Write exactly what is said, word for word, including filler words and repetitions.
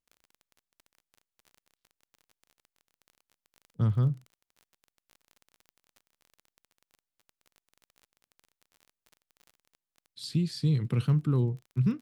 Ajá. Sí, sí. Por ejemplo, ujú.